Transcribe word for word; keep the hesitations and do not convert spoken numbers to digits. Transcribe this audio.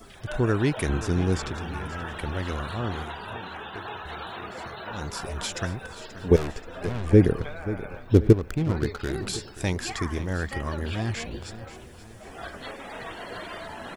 The Puerto Ricans enlisted in the American regular army in strength, weight, and vigor. The Filipino recruits, thanks to the American army rations,